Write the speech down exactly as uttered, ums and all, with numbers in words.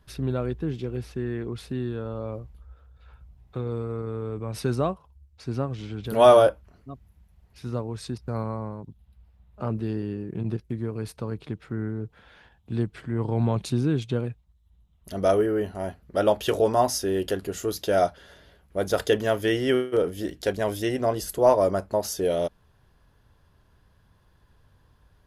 Similarité, je dirais, c'est aussi euh, euh, ben, César. César, je, je Ouais, dirais bien. ouais. César aussi, c'est un, un des, une des figures historiques les plus, les plus romantisées, je dirais. Ah bah oui, oui, ouais. Bah, l'Empire romain, c'est quelque chose qui a, on va dire, qui a bien vieilli, euh, vie- qui a bien vieilli dans l'histoire. Euh, maintenant, c'est euh,